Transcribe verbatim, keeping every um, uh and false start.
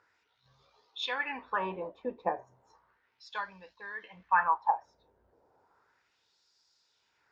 Sheridan played in two Tests, starting the third and final Test.